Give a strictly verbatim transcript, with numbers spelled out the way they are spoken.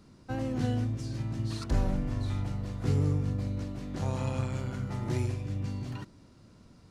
Silence starts. Who are we?